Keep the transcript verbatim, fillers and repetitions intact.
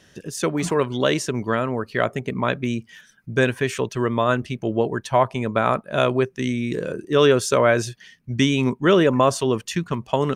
so we sort of lay some groundwork here, I think it might be beneficial to remind people what we're talking about uh, with the uh, iliopsoas being really a muscle of two component